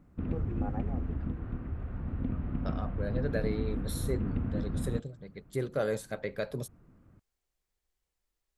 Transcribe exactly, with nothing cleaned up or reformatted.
Itu di mananya waktu itu? Uh, Upgrade-nya itu dari mesin, dari mesin itu dari kecil kalau yang K P K itu